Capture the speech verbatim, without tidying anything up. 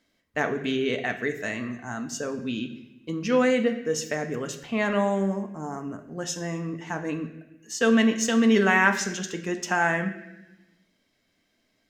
that would be everything. Um, so we enjoyed this fabulous panel, um, listening, having so many, so many laughs and just a good time.